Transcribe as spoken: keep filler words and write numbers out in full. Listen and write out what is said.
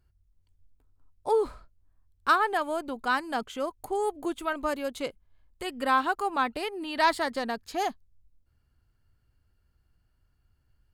ઉહ, આ નવો દુકાન નકશો ખૂબ ગૂંચવણભર્યો છે. તે ગ્રાહકો માટે નિરાશાજનક છે.